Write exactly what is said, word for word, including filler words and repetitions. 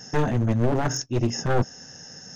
en menudas irisadas.